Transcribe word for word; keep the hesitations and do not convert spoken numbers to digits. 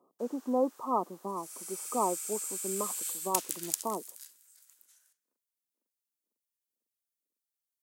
It is no part of ours to describe what was the massacre routed in the fight.